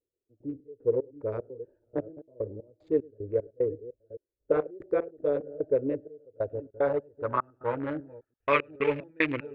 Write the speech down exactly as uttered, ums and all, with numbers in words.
کے فروغ کا اہم اور مؤثر ذریعہ ہے۔ تاریخ کا مطالعہ کرنے سے پتہ چلتا ہے کہ تمام قوموں اور گروہوں میں